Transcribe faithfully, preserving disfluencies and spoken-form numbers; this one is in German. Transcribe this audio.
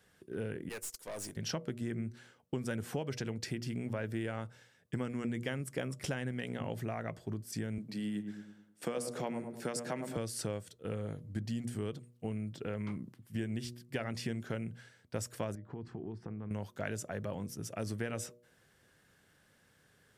äh, jetzt quasi in den Shop begeben und seine Vorbestellung tätigen, weil wir ja immer nur eine ganz, ganz kleine Menge auf Lager produzieren, die First come, first, come, first served äh, bedient wird und ähm, wir nicht garantieren können, dass quasi kurz vor Ostern dann noch geiles Ei bei uns ist. Also wer das